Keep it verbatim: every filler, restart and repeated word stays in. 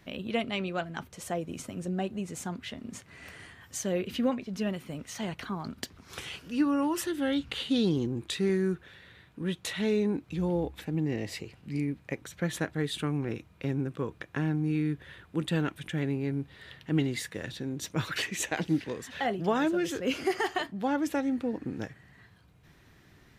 You don't know me well enough to say these things and make these assumptions. So if you want me to do anything, say I can't. You were also very keen to retain your femininity. You express that very strongly in the book, and you would turn up for training in a miniskirt and sparkly sandals. Early why times, was it, why was that important, though?